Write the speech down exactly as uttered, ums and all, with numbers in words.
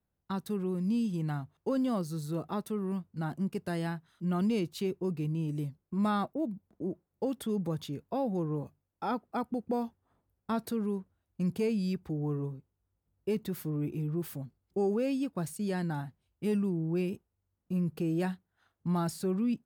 atụrụ n'ihi na onye ọzụzụ atụrụ na nkịta ya nọ na-eche oge niile. Ma otu ụbọchị ọ hụrụ akpụkpọ atụrụ nke yipụworo etufuru erufu. O wee yikwasị ya n'elu uwe nke ya ma soro